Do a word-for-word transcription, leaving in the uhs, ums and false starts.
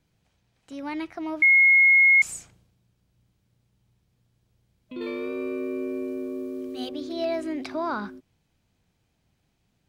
Do you want to come over? Maybe he doesn't talk.